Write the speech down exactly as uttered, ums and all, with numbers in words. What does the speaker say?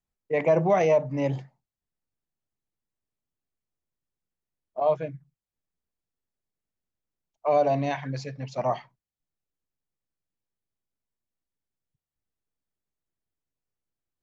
يا جربوع يا ابن ال اه فين. اه لان هي حمستني بصراحه.